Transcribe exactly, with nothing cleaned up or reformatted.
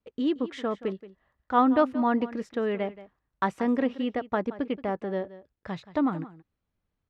ഈ ബുക്ക് ഷോപ്പിൽ count of മോണ്ടി ക്രിസ്റ്റോയുടെ അസംഗൃഹീത പതിപ്പ് കിട്ടാത്തത് കഷ്ടമാണ്.